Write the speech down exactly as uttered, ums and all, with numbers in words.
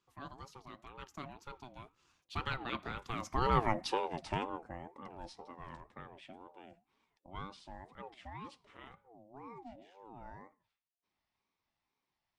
before the listeners out there, next time we'll attempt to check out my podcast. Go over to the Telegram and listen to that. I'm sure the rest of and please pay right here.